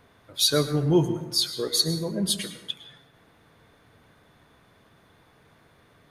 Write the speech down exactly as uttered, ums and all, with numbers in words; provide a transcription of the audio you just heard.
of several movements for a single instrument.